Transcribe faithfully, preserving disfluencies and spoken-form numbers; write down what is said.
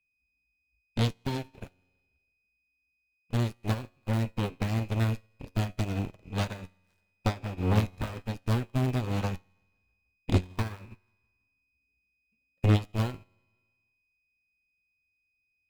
He's not going to abandon us. He's not going to let us have him waste out. He's not going to let us be harmed. And he's not